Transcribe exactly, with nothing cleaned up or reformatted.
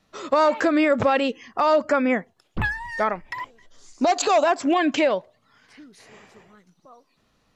Oh, come here, buddy. Oh, come here. Got him. Let's go. That's one kill.